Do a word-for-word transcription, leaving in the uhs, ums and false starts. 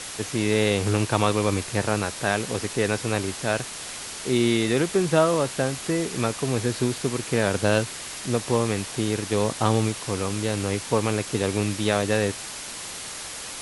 decide nunca más vuelvo a mi tierra natal o se quiere nacionalizar. Y yo lo he pensado bastante, más como ese susto, porque la verdad no puedo mentir, yo amo mi Colombia, no hay forma en la que yo algún día vaya a